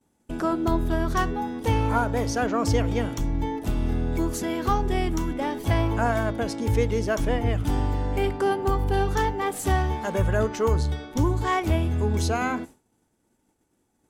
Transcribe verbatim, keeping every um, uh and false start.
Comment fera mon père? Ah ben ça j'en sais rien. Pour ses rendez-vous d'affaires? Ah parce qu'il fait des affaires. Et comment fera ma sœur? Ah ben voilà autre chose. Pour aller? Où ça?